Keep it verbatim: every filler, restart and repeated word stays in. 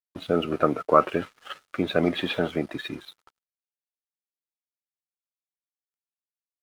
cinc-cents vuitanta-quatre fins a mil sis-cents vint-i-sis.